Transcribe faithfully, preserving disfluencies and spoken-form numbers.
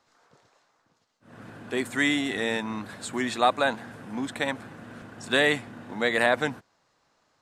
Day three in Swedish Lapland, Moose Camp. Today, we'll make it happen.